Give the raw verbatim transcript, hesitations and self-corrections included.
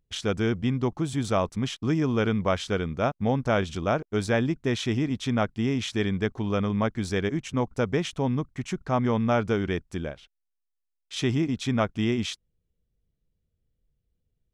başladığı bin dokuz yüz altmışlı yılların başlarında, montajcılar, özellikle şehir içi nakliye işlerinde kullanılmak üzere üç nokta beş tonluk küçük kamyonlar da ürettiler. Şehir içi nakliye işleri